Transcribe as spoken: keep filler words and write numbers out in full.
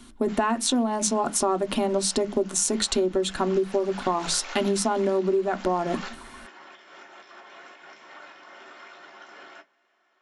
With that Sir Launcelot saw the candlestick with the six tapers come before the cross, and he saw nobody that brought it.